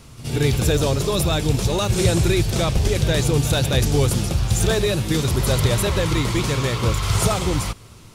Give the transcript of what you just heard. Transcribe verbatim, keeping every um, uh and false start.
Drifta sezonas noslēgums Latvian Drift Cup piektais un sestais posms. Svētdien, divdesmit sestajā septembrī Piķerniekos. Sākums